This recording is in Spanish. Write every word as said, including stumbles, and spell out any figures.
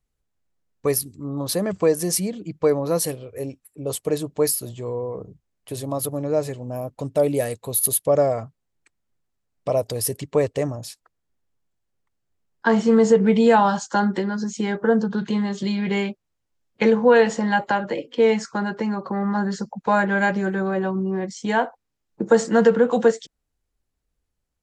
Pues no sé, me puedes decir y podemos hacer el- los presupuestos. Yo, yo sé más o menos hacer una contabilidad de costos para, para todo este tipo de temas. Ay, sí me serviría bastante. No sé si de pronto tú tienes libre el jueves en la tarde, que es cuando tengo como más desocupado el horario luego de la universidad. Y pues no te preocupes